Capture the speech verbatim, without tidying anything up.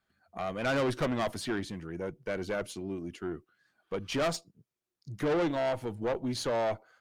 Um, and I know he's coming off a serious injury. That that is absolutely true. But just going off of what we saw